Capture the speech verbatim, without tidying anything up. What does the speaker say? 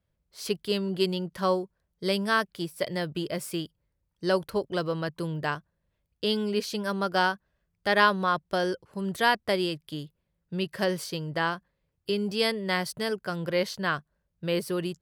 ꯁꯤꯛꯀꯤꯝꯒꯤ ꯅꯤꯡꯊꯧ ꯂꯩꯉꯥꯛꯀꯤ ꯆꯠꯅꯕꯤ ꯑꯁꯤ ꯂꯧꯊꯣꯛꯂꯕ ꯃꯇꯨꯡꯗ ꯏꯪ ꯂꯤꯁꯤꯡ ꯑꯃꯒ ꯇꯔꯥꯃꯥꯄꯜ ꯍꯨꯝꯗ꯭ꯔꯥꯇꯔꯦꯠꯀꯤ ꯃꯤꯈꯜꯁꯤꯡꯗ ꯏꯟꯗꯤꯌꯟ ꯅꯦꯁꯅꯦꯜ ꯀꯪꯒ꯭ꯔꯦꯁꯅ ꯃꯦꯖꯣꯔꯤꯇꯤ